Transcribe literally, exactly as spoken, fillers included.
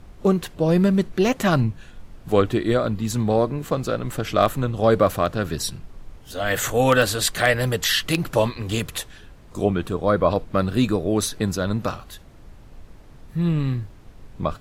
Und Bäume mit Blättern, wollte er an diesem Morgen von seinem verschlafenen Räubervater wissen. »Sei froh, dass es keine mit Stinkbomben gibt«, grummelte Räuberhauptmann rigoros in seinen Bart. »Hm«,